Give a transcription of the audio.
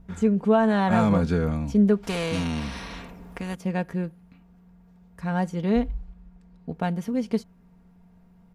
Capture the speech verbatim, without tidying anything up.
지금 구하나라고. 아, 맞아요. 진돗개. 음. 그래서 제가 그 강아지를 오빠한테 소개시켜